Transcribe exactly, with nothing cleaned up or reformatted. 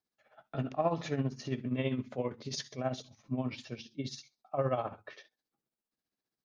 An alternative name for this class of monsters is Arachd.